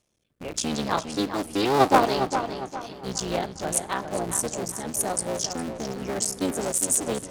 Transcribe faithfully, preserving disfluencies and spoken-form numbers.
We're changing how people feel about aging. E G F plus apple and citrus stem cells will strengthen your skin's elasticity